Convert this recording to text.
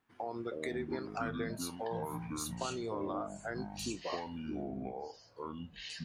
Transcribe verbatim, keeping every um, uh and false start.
on the on the Caribbean islands Caribbean of islands Hispaniola of and Cuba. Hispaniola and